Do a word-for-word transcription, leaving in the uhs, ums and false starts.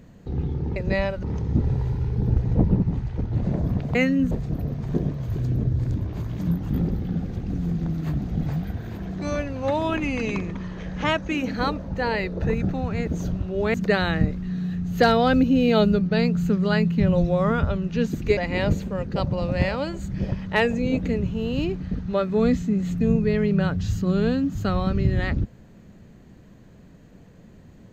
And then winds. Good morning. Happy hump day, people. It's Wednesday. So I'm here on the banks of Lake Illawarra. I'm just getting the house for a couple of hours. As you can hear, my voice is still very much slurred, so I'm in an act